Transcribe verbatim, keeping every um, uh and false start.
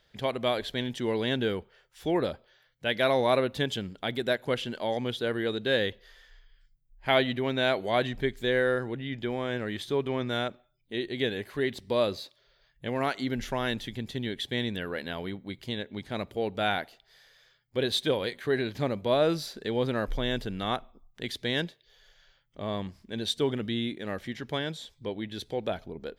We talked about expanding to Orlando, Florida. That got a lot of attention. I get that question almost every other day. How are you doing that? Why'd you pick there? What are you doing? Are you still doing that? It, again, it creates buzz. And we're not even trying to continue expanding there right now. We we can't we kind of pulled back. But it's still, it created a ton of buzz. It wasn't our plan to not expand. Um, and it's still going to be in our future plans, but we just pulled back a little bit.